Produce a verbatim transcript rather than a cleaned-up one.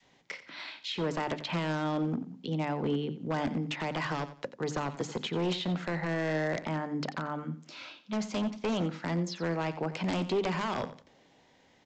She was out of town. You know, we went and tried to help resolve the situation for her. And, um, you know, same thing. Friends were like, what can I do to help?